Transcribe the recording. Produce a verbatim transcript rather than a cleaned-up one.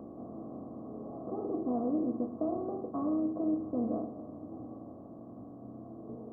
Katy Perry is a famous American singer.